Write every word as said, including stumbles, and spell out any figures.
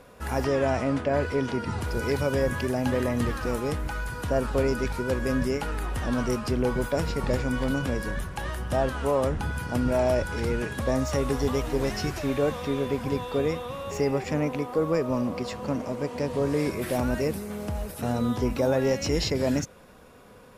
আজেরা enter Ltd. তো এভাবে আর কি লাইন বাই লাইন লিখতে হবে। তারপরেই দেখতে পারবেন যে আমাদের যে লোগোটা সেটা সম্পূর্ণ হয়ে যাবে। তারপর আমরা এর ডান সাইডে যে দেখতে পাচ্ছি থ্রি ডট থ্রি ডটে ক্লিক করে সেভ অপশানে ক্লিক করব এবং কিছুক্ষণ অপেক্ষা করলেই এটা আমাদের যে গ্যালারি আছে সেখানে